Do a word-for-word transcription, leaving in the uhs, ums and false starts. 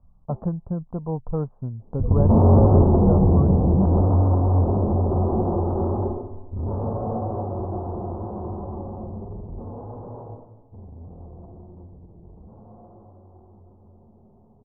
A contemptible person, but ready to take suffering.